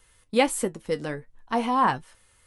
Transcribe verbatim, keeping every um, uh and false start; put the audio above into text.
"Yes," said the fiddler, "I have."